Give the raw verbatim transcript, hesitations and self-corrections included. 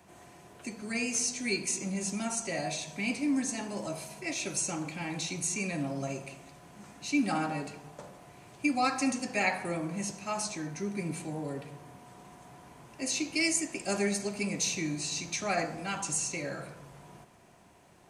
The gray streaks in his mustache made him resemble a fish of some kind she'd seen in a lake. She nodded. He walked into the back room, his posture drooping forward. As she gazed at the others looking at shoes, she tried not to stare.